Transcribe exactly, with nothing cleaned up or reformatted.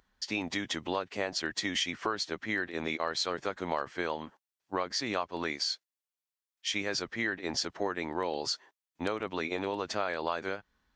due to blood cancer too. She first appeared in the R. Sarthakumar film, Rugsyapolis. She has appeared in supporting roles, notably in Ulataya Litha,